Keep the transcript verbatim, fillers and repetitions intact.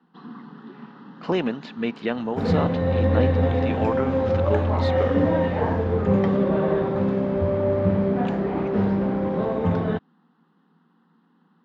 Clement made young Mozart a Knight of the Order of the Golden Spur.